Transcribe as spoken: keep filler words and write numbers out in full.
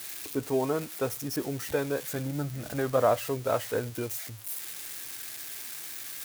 betonen, dass diese Umstände für niemanden eine Überraschung darstellen dürften.